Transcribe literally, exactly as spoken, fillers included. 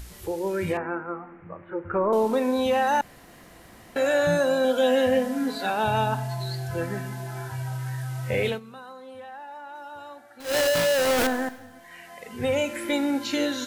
Voor jou, wat volkomen jaren zacht terug. Helemaal jouw kleur. En ik vind je